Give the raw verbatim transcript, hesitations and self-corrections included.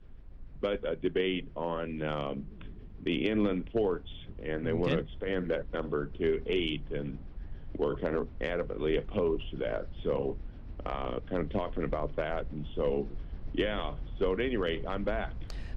but a debate on um, the inland ports, and they okay. want to expand that number to eight, and we're kind of adamantly opposed to that. So uh, kind of talking about that, and so, yeah, so at any rate, I'm back.